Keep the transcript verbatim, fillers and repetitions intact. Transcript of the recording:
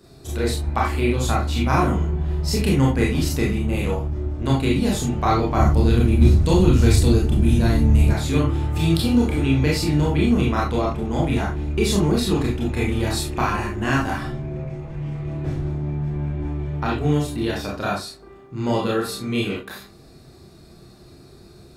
Los tres pajeros archivaron. Sé que no pediste dinero. No querías un pago para poder vivir todo el resto de tu vida en negación, fingiendo que un imbécil no vino y mató a tu novia. Eso no es lo que tú querías para nada. Algunos días atrás, Mother's Milk.